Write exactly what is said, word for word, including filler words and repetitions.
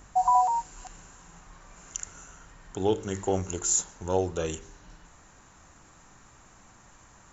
плотный комплекс валдай